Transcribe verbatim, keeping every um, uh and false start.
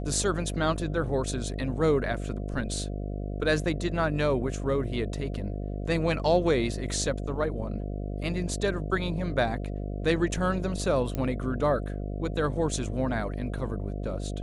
The servants mounted their horses and rode after the prince. But as they did not know which road he had taken, they went all ways except the right one. And instead of bringing him back, they returned themselves when it grew dark, with their horses worn out and covered with dust.